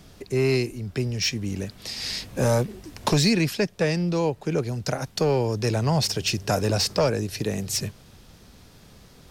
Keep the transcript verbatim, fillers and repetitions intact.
e impegno civile, eh, così riflettendo quello che è un tratto della nostra città, della storia di Firenze.